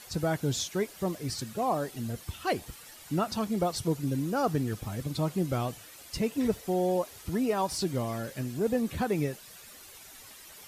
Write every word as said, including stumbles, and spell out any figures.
tobacco straight from a cigar in their pipe. I'm not talking about smoking the nub in your pipe. I'm talking about taking the full three-ounce cigar and ribbon cutting it